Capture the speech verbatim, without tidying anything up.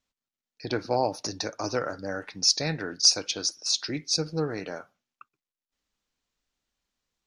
It evolved into other American standards such as the Streets of Laredo.